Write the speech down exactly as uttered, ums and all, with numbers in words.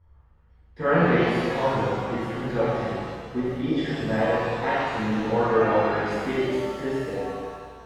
Currently, its content is interactive, with each command acting in order of the state listed.